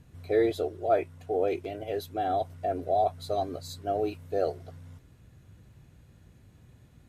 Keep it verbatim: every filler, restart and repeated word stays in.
carries a white toy in his mouth and walks on the snowy field.